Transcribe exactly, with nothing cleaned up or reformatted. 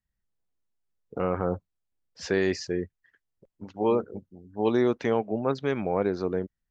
Aham, sei, sei. Vô- Vôlei eu tenho algumas memórias, eu lembro.